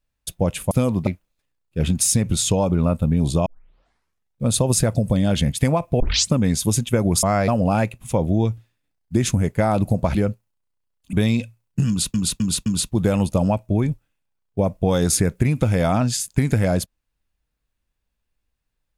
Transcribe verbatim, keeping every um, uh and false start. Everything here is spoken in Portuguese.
Spotify, que a gente sempre sobe lá também os áudios. Então é só você acompanhar a gente. Tem o apoio também. Se você tiver gostado, dá um like, por favor. Deixa um recado, compartilha. Bem, se puder nos dar um apoio, o Apoia-se é trinta reais. trinta reais